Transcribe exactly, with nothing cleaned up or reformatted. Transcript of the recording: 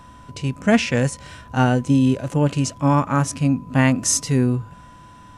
Pressures, uh, the authorities are asking banks to